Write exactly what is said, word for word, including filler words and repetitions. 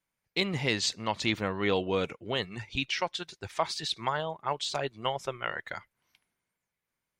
In his not-even-a-real-word win, he trotted the fastest mile outside North America.